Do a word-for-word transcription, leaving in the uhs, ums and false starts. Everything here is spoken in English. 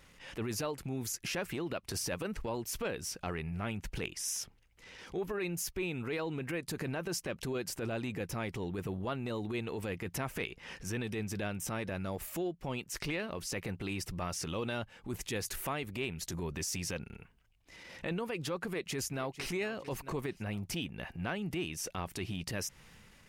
The result moves Sheffield up to seventh, while Spurs are in ninth place. Over in Spain, Real Madrid took another step towards the La Liga title with a one nil win over Getafe. Zinedine Zidane's side are now four points clear of second-placed Barcelona with just five games to go this season. And Novak Djokovic is now clear of COVID nineteen, nine days after he tested.